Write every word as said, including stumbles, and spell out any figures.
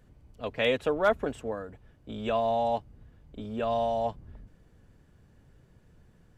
Okay, it's a reference word. Y'all, y'all.